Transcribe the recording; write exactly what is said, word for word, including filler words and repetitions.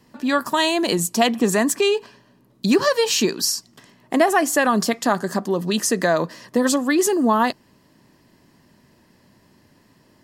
your claim is Ted Kaczynski, you have issues. And as I said on TikTok a couple of weeks ago, there's a reason why